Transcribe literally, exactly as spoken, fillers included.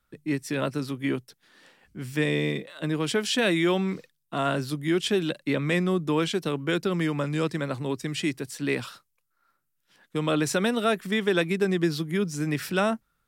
יצירת הזוגיות. ואני חושב שהיום הזוגיות של ימינו דורשת הרבה יותר מיומנויות אם אנחנו רוצים שהיא תצליח. כלומר, לסמן רק וי ולהגיד אני בזוגיות זה נפלא,